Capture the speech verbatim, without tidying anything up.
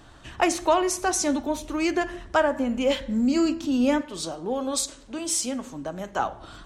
A escola está sendo construída para atender mil e quinhentos alunos do ensino fundamental.